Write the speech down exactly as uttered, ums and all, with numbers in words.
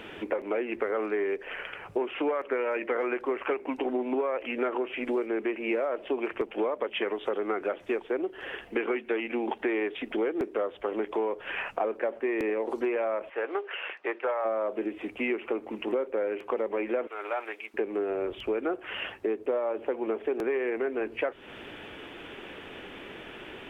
nahi, iparalde osoa eta iparaldeko euskal kultur mundua inagozi duen berria, atzo gertatua, Patxi Arrozarena gaztea zen, berroita hiru urte zituen, eta Azparneko alkate ordea zen, eta bereziki euskal kultura eta euskara bailan lan egiten zuen, eta ezaguna zen ere hemen txak